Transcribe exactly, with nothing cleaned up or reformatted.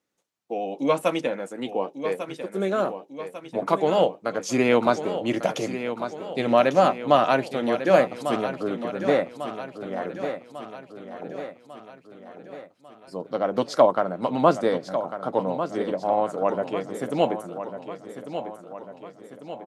こう噂みたいなやつがにこあって、ひとつめがもう過去のなんか事例をマジで見るだけっていうのもあれば、まあある人によっては普通にやる部分で普通にやるで、そうだからどっちかわからない。まマジで過去の事例で終わるだけ説も別に説も別に説も別に説も別